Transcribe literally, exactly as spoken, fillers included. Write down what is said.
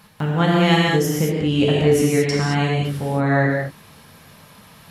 On one hand, this could be a busier time for